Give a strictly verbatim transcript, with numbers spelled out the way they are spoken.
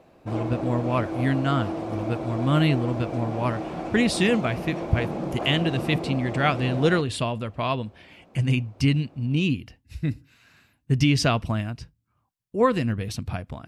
A little bit more water. You're not. A little bit more money, a little bit more water. Pretty soon, by, by the end of the fifteen-year drought, they literally solved their problem, and they didn't need the desal plant or the interbasin pipeline.